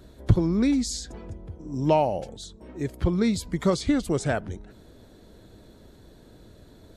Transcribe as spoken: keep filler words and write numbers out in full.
Police laws, if police, because here's what's happening.